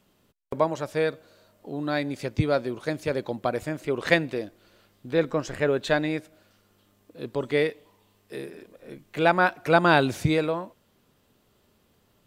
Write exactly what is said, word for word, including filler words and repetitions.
Vamos a hacer una iniciativa de urgencia, de comparecencia urgente del consejero Echaniz, eh, porque eh, clama, clama al cielo